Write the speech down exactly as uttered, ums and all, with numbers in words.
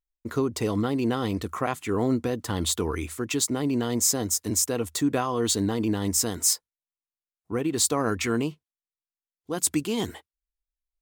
Code tail ninety-nine to craft your own bedtime story for just ninety-nine cents instead of two dollars and ninety-nine cents. Ready to start our journey? Let's begin.